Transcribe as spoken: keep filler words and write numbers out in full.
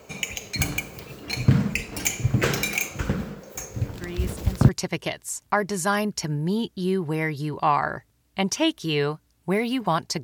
Degrees and certificates are designed to meet you where you are and take you where you want to go.